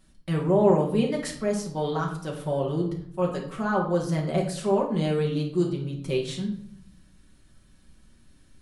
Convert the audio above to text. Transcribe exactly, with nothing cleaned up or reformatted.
A roar of inexpressible laughter followed, for the crowd was an extraordinarily good imitation.